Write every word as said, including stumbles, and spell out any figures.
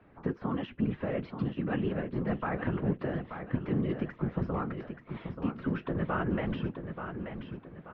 der Zone Spielfeld, die Überlebenden der Balkanroute mit dem Nötigsten versorgt. Die Zustände waren Menschen.